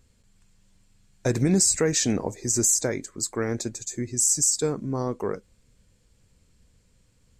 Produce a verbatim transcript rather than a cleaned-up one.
Administration of his estate was granted to his sister Margaret.